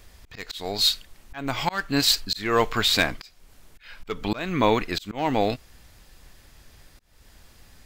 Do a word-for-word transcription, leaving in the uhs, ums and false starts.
pixels and the hardness zero percent. The blend mode is normal